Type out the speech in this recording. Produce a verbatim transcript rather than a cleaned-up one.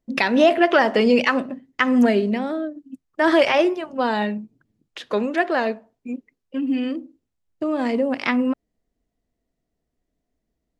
Cảm giác rất là tự nhiên, ăn ăn mì nó nó hơi ấy nhưng mà cũng rất là. Ừ hứ. Đúng rồi, đúng rồi, ăn.